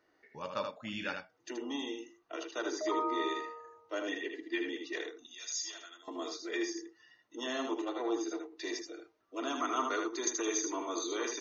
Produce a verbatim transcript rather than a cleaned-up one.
wakakwira. To me, atutarizgebwe pane epidemic yasiyana n'amazuwa ese. Inyaya yangu twakawezera kutesta. Wana manamba ya kutesta ese mamazuwa ese